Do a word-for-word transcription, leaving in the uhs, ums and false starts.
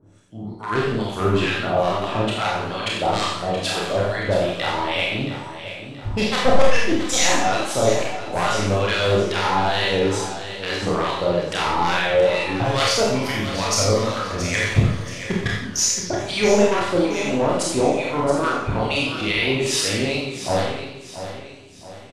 written version of Hunter Last Nights with Everybody Dying. Yeah, it's like Quasimodo dies, Esmeralda dies. I watched the movie once, I don't remember the You only watched the movie once? You don't remember Tony J singing?